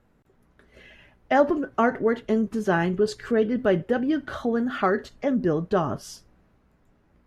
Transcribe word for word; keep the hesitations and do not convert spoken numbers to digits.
Album artwork and design was created by W. Cullen Hart and Bill Doss.